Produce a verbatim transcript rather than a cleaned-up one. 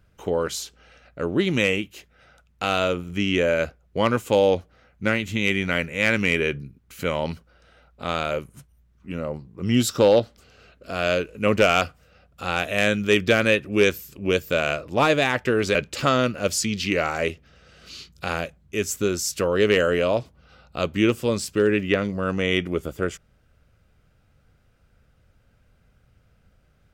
of course, a remake of the uh, wonderful nineteen eighty-nine animated film, uh, you know, a musical, uh, no duh, uh, and they've done it with with uh, live actors, a ton of C G I. Uh, it's the story of Ariel, a beautiful and spirited young mermaid with a thirst